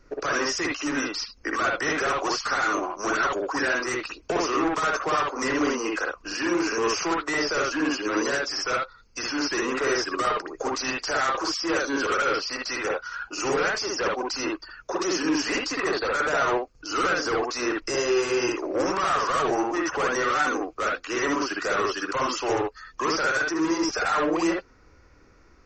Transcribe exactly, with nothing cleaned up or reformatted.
pane security mabhegi agosikanwa munhu agokwira ndege ozonobatwa kune imwe nyika. Zvinhu zvinosvodesa, zvinhu zvinonyadzisa isu senyika yeZimbabwe kuti taakusiya zvinhu zvakadaro zvichiitika, zvoratidza kuti kuti zvinhu zviitike zvakadaro zvoratidza kuti umavha huri kuitwa nevanhu vagere muzvigaro zviri pamusoro. Ndosaka tati minista auye